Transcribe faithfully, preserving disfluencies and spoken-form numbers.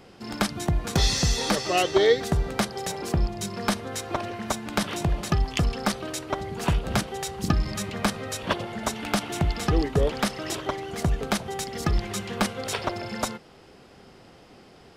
Got five days? Here we go.